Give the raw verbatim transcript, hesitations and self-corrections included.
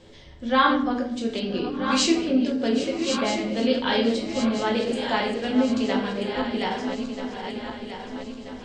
राम भक्त जुटेंगे। विश्व हिंदू परिषद के बैनर तले आयोजित होने वाले इस कार्यक्रम में जिला मंदिर का